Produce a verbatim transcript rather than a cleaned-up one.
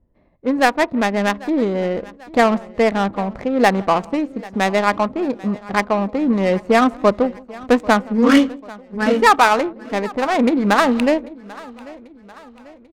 Une affaire qui m'avait marquée euh, quand on s'était rencontrés l'année passée, c'est que tu m'avais raconté une, raconté une séance photo. Je sais pas si t'en souviens. Oui. Tu veux en parler? J'avais tellement aimé l'image, là.